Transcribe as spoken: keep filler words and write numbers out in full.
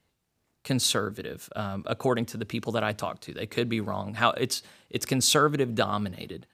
conservative, um, according to the people that I talk to. They could be wrong. How it's it's conservative dominated.